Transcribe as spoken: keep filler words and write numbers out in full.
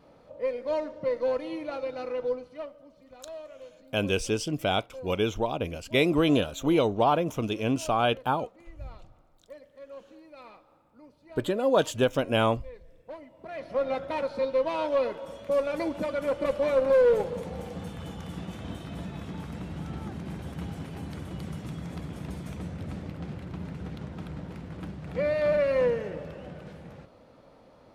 And this is, in fact, what is rotting us, gangrening us. We are rotting from the inside out. But you know what's different now?